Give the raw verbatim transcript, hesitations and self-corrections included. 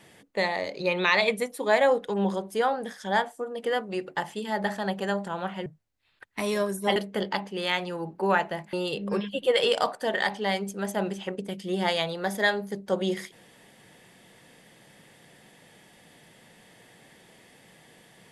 ت- يعني معلقة زيت صغيرة وتقوم مغطياها ومدخلاها الفرن كده، بيبقى فيها دخنة كده وطعمها حلو. ايوه بالظبط. قدرت الأكل يعني والجوع ده. يعني قوليلي مم. كده، ايه أكتر أكلة انت مثلا بتحبي تاكليها، يعني مثلا في الطبيخ؟